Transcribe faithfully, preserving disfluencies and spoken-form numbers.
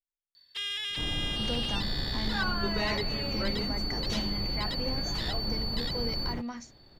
Dota al nombre de Barca tiene rápidas del grupo de armas